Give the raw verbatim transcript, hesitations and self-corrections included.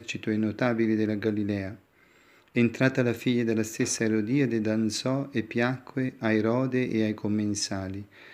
e notabili della Galilea. Entrata la figlia della stessa Erodiade, danzò e piacque a Erode e ai commensali.